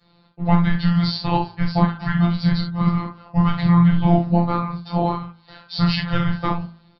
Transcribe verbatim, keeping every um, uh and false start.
One may do this self, it's like premeditated murder. Women can only love one man at a time. So she clearly felt